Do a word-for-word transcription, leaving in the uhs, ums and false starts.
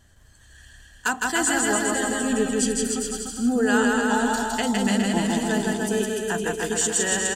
Après avoir entendu le petit, Mola entre elle-même en rivalité avec Richter